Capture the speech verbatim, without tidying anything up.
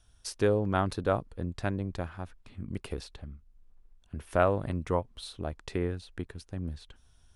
still mounted up, intending to have kissed him, and fell in drops like tears because they missed him.